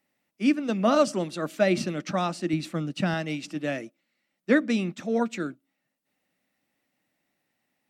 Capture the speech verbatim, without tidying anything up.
Even the Muslims are facing atrocities from the Chinese today. They're being tortured.